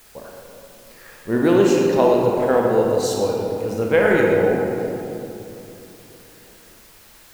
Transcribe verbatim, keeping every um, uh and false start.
We really should call it the parable of the soil, because the variable